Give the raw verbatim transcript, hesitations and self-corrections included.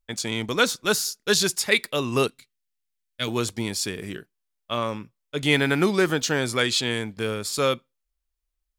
nineteen. But let's let's let's just take a look at what's being said here. Um, again, in the New Living Translation, the sub